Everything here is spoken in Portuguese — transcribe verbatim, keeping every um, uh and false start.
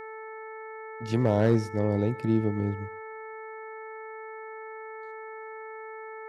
Demais, não, ela é incrível mesmo.